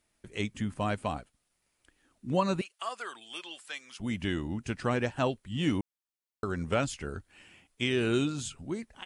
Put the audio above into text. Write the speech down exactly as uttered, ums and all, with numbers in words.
eight two five five. One of the other little things we do to try to help you, our investor, is we